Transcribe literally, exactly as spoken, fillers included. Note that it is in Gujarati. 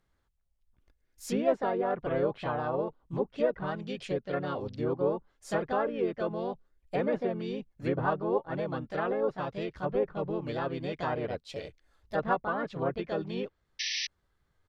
સીએસઆઈઆર પ્રયોગશાળાઓ મુખ્ય ખાનગી ક્ષેત્રના ઉદ્યોગો, સરકારી એકમો, એમએસએમઈ, વિભાગો અને મંત્રાલયો સાથે ખભે ખભો મિલાવીને કાર્યરત છે તથા પાંચ વર્ટિકલની